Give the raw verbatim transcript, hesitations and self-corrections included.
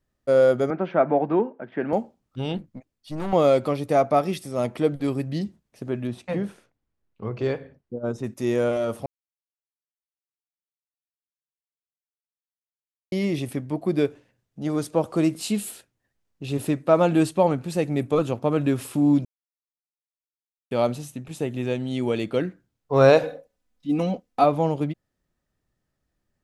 Euh, bah, maintenant, je suis à Bordeaux actuellement. Hmm. Sinon, euh, quand j'étais à Paris, j'étais dans un club de rugby qui s'appelle le SCUF. Ok. Euh, c'était euh, Francky. J'ai fait beaucoup de niveau sport collectif. J'ai fait pas mal de sport, mais plus avec mes potes, genre pas mal de foot, et cetera. Mais ça, c'était plus avec les amis ou à l'école. Ouais. Sinon, avant le rugby,